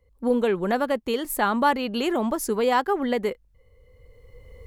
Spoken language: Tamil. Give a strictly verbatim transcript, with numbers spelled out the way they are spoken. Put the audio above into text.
உங்கள் உணவகத்தில் சாம்பார் இட்லி ரொம்ப சுவையாக உள்ளது